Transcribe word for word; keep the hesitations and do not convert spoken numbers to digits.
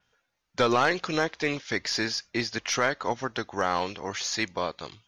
The line connecting fixes is the track over the ground or sea bottom.